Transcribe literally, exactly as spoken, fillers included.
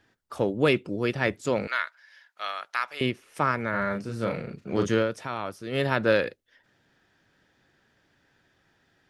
口味不会太重，那呃搭配饭啊这种，我觉得超好吃，因为它的